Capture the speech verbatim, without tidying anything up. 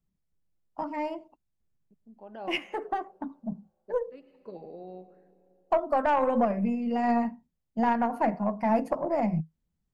Ô hay. Không có đầu. Sự tích của. Không có đầu là bởi vì là là nó phải có cái chỗ để